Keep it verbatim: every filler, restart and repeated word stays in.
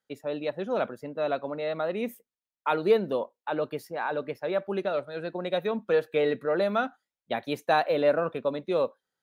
Isabel Díaz Ayuso, la presidenta de la Comunidad de Madrid, aludiendo a lo que se, a lo que se había publicado en los medios de comunicación, pero es que el problema, y aquí está el error que cometió